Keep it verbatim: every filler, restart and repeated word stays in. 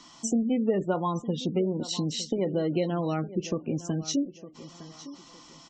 Bir dezavantajı benim için işte ya da genel olarak birçok insan için